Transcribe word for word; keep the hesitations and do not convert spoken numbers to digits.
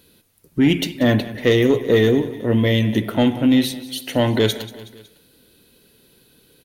Wheat and pale ale remain the company's strongest.